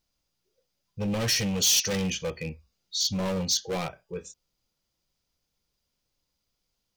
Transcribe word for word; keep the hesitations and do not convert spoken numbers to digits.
The Martian was strange-looking, small and squat, with